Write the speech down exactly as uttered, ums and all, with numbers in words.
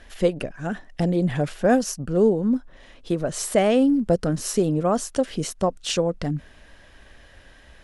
figure, and in her first bloom, he was saying, but on seeing Rostov, he stopped short and